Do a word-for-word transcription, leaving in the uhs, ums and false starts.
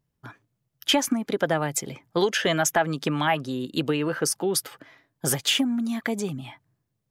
Честные преподаватели, лучшие наставники магии и боевых искусств. Зачем мне академия?